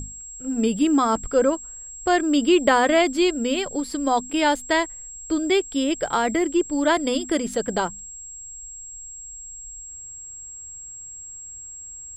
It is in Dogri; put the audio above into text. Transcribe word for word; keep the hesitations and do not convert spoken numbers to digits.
मिगी माफ करो, पर मिगी डर ऐ जे में उस मौके आस्तै तुं'दे केक आर्डर गी पूरा नेईं करी सकदा।